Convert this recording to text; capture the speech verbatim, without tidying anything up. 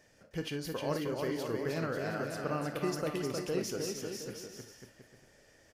pitches, pitches for audio-based or banner ads, but on a case-by-case basis.